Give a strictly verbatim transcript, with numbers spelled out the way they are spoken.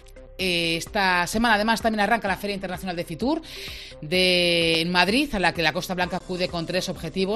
Eh, esta semana además también arranca la Feria Internacional de Fitur de, en Madrid, a la que la Costa Blanca acude con tres objetivos.